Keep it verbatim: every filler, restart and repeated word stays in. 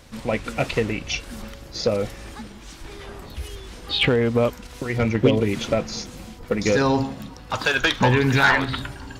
like a kill each. So it's true, but three hundred gold we, each. That's pretty good. Still, I'll take the big. They're doing dragons.